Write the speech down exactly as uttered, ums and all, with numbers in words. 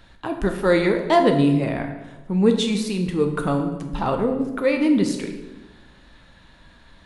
I prefer your ebony hair, from which you seem to have combed the powder with great industry.